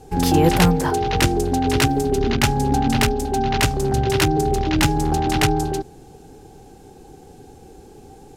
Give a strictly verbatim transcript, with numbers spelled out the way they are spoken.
消えたんだ。